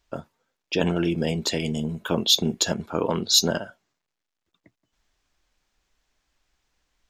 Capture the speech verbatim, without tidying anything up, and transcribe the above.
generally maintaining constant tempo on the snare.